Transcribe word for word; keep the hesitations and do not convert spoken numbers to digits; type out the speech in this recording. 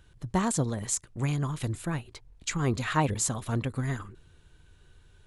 The basilisk ran off in fright, trying to hide herself underground.